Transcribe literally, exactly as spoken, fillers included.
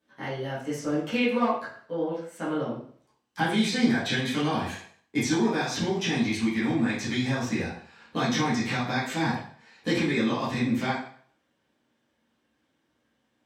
I love this one. Kid Rock, all summer long. Have you seen that Change for Life? It's all about small changes we can all make to be healthier, like trying to cut back fat. There can be a lot of hidden fat